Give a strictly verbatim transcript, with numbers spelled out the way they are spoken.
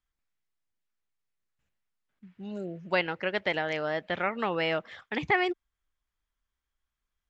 Uh, bueno, creo que te lo debo. De terror no veo. Honestamente,